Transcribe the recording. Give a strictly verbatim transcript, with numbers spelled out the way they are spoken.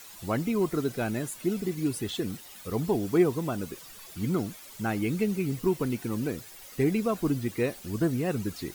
வண்டி ஓட்டுறதுக்கான skill review session ரொம்ப உபயோகமானது. இன்னும் நான் எங்கெங்க இம்ப்ரூவ் பண்ணிக்கணும்னு தெளிவா புரிஞ்சுக்க உதவியா இருந்துச்சு.